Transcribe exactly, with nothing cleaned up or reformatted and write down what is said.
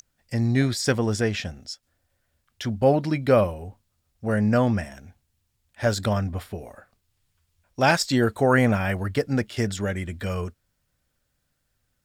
in new civilizations, to boldly go where no man has gone before. Last year, Corey and I were getting the kids ready to go